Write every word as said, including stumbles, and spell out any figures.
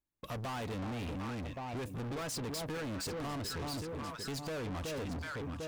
Abide in me, with the blessed experience it promises, is very much hidden.